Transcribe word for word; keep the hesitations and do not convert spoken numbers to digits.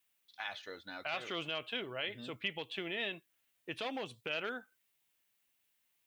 Astros now too. Astros now too, right? Mm-hmm. So people tune in. It's almost better